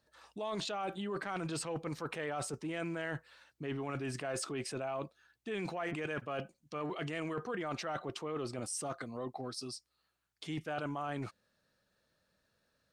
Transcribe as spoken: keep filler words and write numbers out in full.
long shot, you were kind of just hoping for chaos at the end there. Maybe one of these guys squeaks it out. Didn't quite get it, but but again, we're pretty on track with Toyota's going to suck on road courses. Keep that in mind.